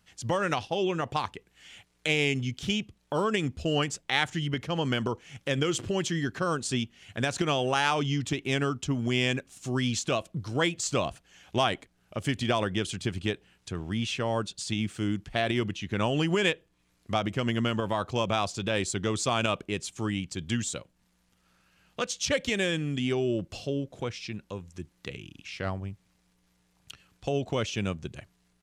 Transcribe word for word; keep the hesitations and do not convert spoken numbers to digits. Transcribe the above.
It's burning a hole in our pocket. And you keep earning points after you become a member, and those points are your currency, and that's going to allow you to enter to win free stuff. Great stuff, like a fifty dollars gift certificate to Richard's Seafood Patio, but you can only win it by becoming a member of our clubhouse today, so go sign up. It's free to do so. Let's check in on the old poll question of the day, shall we? Poll question of the day.